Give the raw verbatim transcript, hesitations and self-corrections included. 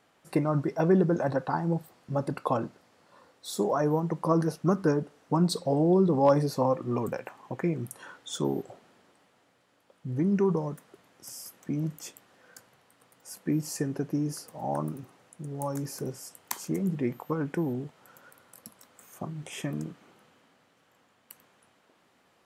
cannot be available at the time of method call. So I want to call this method once all the voices are loaded. Okay, so window dot speech speech synthesis on voices changed equal to function